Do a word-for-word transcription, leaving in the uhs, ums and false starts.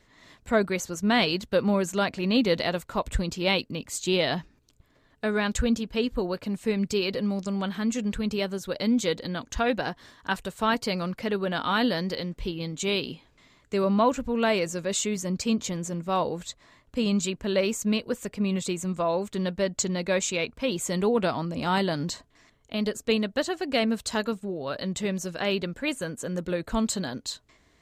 Progress was made, but more is likely needed out of COP twenty-eight next year. Around twenty people were confirmed dead and more than one hundred twenty others were injured in October after fighting on Kiriwina Island in P N G. There were multiple layers of issues and tensions involved. P N G police met with the communities involved in a bid to negotiate peace and order on the island. And it's been a bit of a game of tug-of-war in terms of aid and presence in the Blue Continent.